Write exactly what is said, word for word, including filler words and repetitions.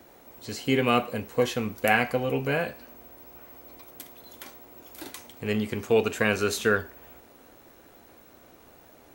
Just heat them up and push them back a little bit. And then you can pull the transistor